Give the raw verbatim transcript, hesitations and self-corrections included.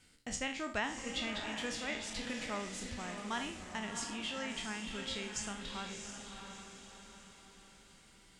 A central bank will change interest rates to control the supply of money, and it's usually trying to achieve some target.